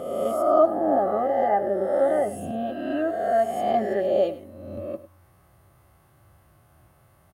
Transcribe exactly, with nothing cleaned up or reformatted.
es fundador de la productora de cine New York Extended Game.